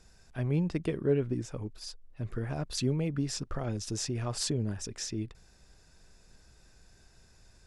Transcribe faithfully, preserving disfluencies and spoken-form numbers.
I mean to get rid of these hopes, and perhaps you may be surprised to see how soon I succeed.